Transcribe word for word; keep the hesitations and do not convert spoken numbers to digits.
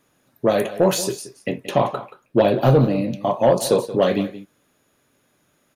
ride horses and talk, while other men are also riding